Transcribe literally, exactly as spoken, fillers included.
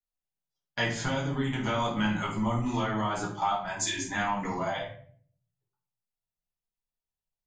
A further redevelopment of modern low-rise apartments is now underway.